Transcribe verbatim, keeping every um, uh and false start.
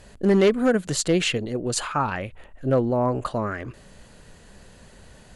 In the neighborhood of the station, it was high and a long climb.